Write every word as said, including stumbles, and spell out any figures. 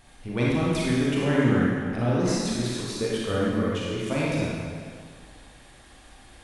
He went on through the drawing room, and I listened to his footsteps growing gradually fainter.